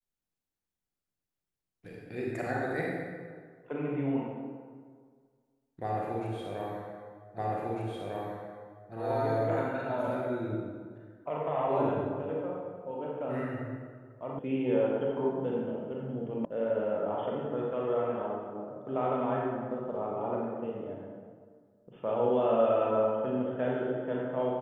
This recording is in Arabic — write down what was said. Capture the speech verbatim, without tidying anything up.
إيه كان عاجبك ايه؟ فيلم ديون. معرفوش الصراحة. معرفوش الصراحة. هو انا بيحكي عن بحب الافلام ال اربع عوالم قول. مختلفه. هو بيحكي عن امم اربع في في حروب بين بينهم وبين آه، عشان يسيطروا يعني على ال- كل عالم عايز يسيطر على العالم التاني يعني. فهو فيلم الخيال الخيال بتاعه